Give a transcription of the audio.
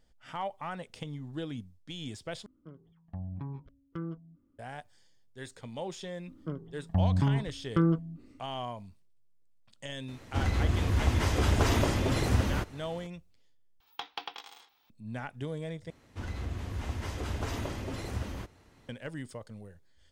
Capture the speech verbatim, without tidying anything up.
how on it can you really be, especially that there's commotion, there's all kind of shit. Um, and I, I can, I can not knowing, not doing anything, and every fucking where.